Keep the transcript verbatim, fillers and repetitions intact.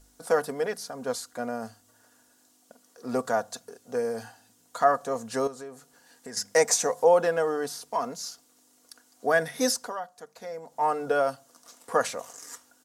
thirty minutes, I'm just gonna look at the character of Joseph, his extraordinary response when his character came under pressure.